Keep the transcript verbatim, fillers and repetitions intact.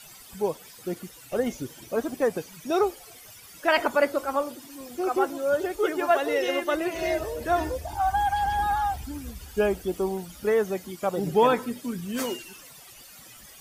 Boa, tô aqui. Olha isso, olha essa picareta. Não, não. Caraca, apareceu o cavalo do cavalo hoje aqui. Eu vou falir, eu vou falecer. Não, não, não. Aqui, eu tô preso aqui, calma aí. O bom é que explodiu.